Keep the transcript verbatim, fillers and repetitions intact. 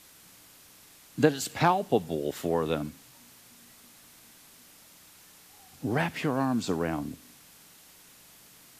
that it's palpable for them. Wrap your arms around them.